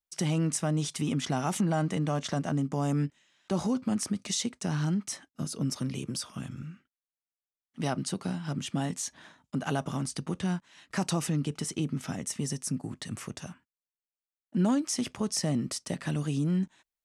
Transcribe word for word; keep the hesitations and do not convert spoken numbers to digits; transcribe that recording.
hängen zwar nicht wie im Schlaraffenland in Deutschland an den Bäumen, doch holt man's mit geschickter Hand aus unseren Lebensräumen. Wir haben Zucker, haben Schmalz und allerbraunste Butter, Kartoffeln gibt es ebenfalls, wir sitzen gut im Futter. neunzig Prozent der Kalorien